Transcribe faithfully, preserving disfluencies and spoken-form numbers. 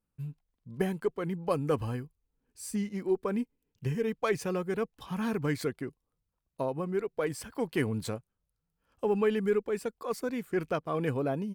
Bank पनि बन्द भयो, सिइओ पनि धेरै पैसा लगेर फरार भइसक्यो। अब मेरो पैसाको के हुन्छ? अब मैले मेरो पैसा कसरी फिर्ता पाउने होला नि?